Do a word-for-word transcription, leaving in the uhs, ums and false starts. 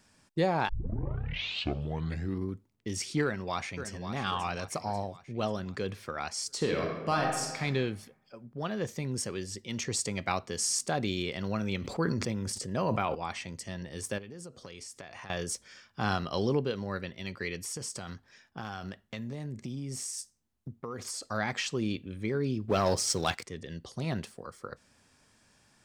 Yeah. Someone who is here in Washington, in Washington now, that's all Washington. well and good for us too. Sure. But kind of one of the things that was interesting about this study, and one of the important things to know about Washington, is that it is a place that has um, a little bit more of an integrated system. Um, and then these births are actually very well selected and planned for for